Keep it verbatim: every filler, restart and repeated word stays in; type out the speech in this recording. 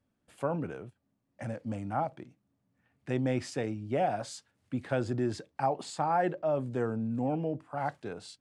affirmative, and it may not be. They may say yes because it is outside of their normal practice